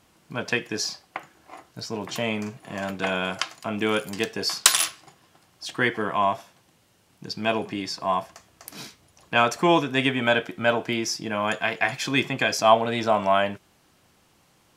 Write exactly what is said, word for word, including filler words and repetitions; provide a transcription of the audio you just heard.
I'm going to take this this little chain and uh, undo it and get this scraper off, this metal piece off. Now it's cool that they give you a metal piece. You know, I, I actually think I saw one of these online.